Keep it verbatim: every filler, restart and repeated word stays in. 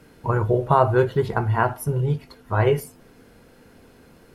Europa wirklich am Herzen liegt, weiß.